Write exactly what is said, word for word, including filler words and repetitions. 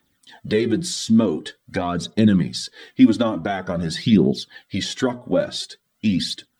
David smote God's enemies. He was not back on his heels. He struck west, east,